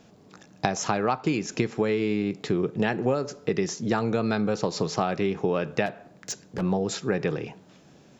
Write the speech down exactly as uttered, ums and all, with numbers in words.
As hierarchies give way to networks, it is younger members of society who adapt the most readily.